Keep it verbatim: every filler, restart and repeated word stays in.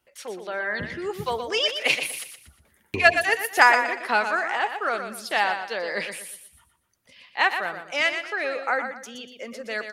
to learn who Philippe is. Because it's time to cover Ephraim's chapters. Ephraim and crew are deep into their